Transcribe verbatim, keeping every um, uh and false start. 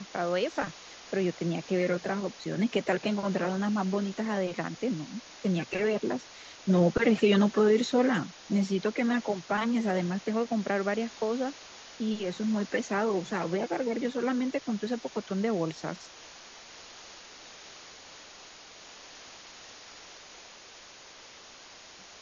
comprado esa, pero yo tenía que ver otras opciones. ¿Qué tal que encontrara unas más bonitas adelante? No, tenía que verlas. No, pero es que yo no puedo ir sola. Necesito que me acompañes. Además tengo que comprar varias cosas y eso es muy pesado. O sea, voy a cargar yo solamente con todo ese pocotón de bolsas.